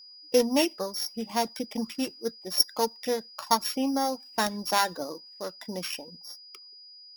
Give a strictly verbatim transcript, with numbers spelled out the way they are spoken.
In Naples, he had to compete with the sculptor Cosimo Fanzago for commissions.